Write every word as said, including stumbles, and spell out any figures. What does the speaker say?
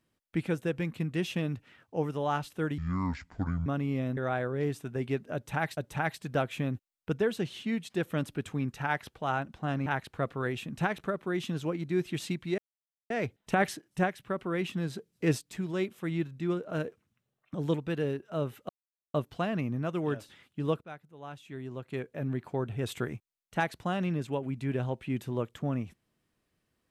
because they've been conditioned over the last thirty years putting money in their I R As that they get a tax a tax deduction. But there's a huge difference between tax plan, planning, tax preparation. Tax preparation is what you do with your C P A. Tax tax preparation is is too late for you to do a, a little bit of, of of planning. In other words, yes. you look back at the last year, you look at and record history. Tax planning is what we do to help you to look twenty,